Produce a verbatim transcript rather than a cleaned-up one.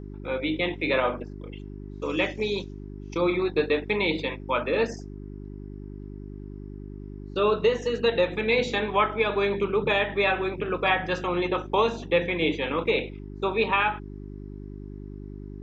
uh, we can figure out this question. So let me show you the definition for this. So this is the definition. What we are going to look at, we are going to look at just only the first definition. Okay, so we have